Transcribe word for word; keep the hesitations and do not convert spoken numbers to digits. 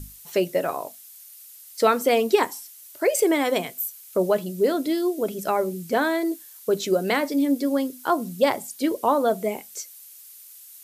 faith at all. So I'm saying, yes, praise him in advance for what he will do, what he's already done, what you imagine him doing. Oh, yes, do all of that.